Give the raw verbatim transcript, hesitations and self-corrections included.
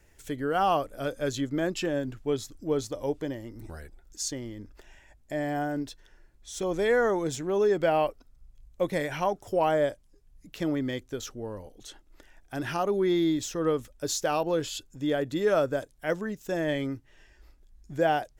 figure out, uh, as you've mentioned, was was the opening right. scene. And so there it was really about, okay, how quiet can we make this world? And how do we sort of establish the idea that everything that